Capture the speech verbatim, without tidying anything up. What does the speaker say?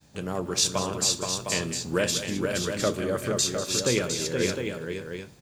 and our response and rescue and recovery efforts stay out of the area.